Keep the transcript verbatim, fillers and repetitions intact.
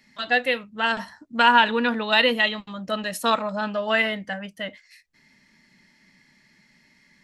Acá que vas, vas a algunos lugares y hay un montón de zorros dando vueltas, ¿viste?